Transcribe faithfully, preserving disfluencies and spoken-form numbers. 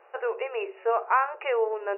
stato emesso anche un